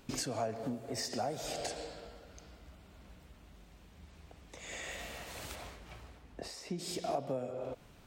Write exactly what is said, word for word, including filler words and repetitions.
zu halten ist leicht. Sich aber